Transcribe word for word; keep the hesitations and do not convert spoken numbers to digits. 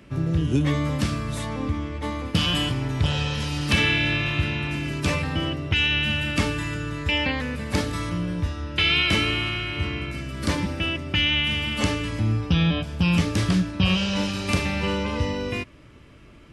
Blues.